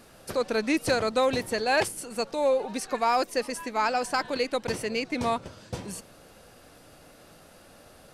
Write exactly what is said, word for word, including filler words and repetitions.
S to tradicijo rodovlice Les, zato obiskovalce festivala vsako leto presenetimo z